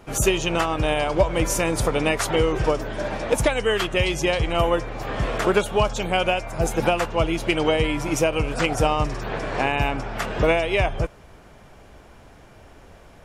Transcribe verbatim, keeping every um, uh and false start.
Decision on uh, what makes sense for the next move, but it's kind of early days yet. You know, we're we're just watching how that has developed while he's been away. He's, he's had other things on, um, but uh, yeah.